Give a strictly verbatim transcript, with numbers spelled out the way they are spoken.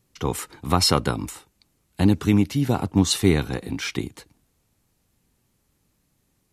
Stoff Wasserdampf, eine primitive Atmosphäre entsteht.